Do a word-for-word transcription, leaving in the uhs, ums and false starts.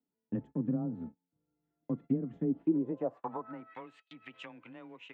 Lecz od razu, od pierwszej chwili życia swobodnej Polski wyciągnęło się